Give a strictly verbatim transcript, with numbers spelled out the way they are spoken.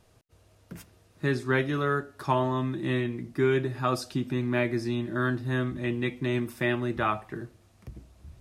His regular column in Good Housekeeping magazine earned him a nickname "Family Doctor".